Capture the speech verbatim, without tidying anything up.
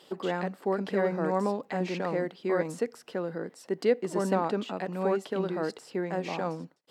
ground at four comparing normal and impaired hearing, six kilohertz. The dip is a symptom of noise-induced hearing loss. As shown.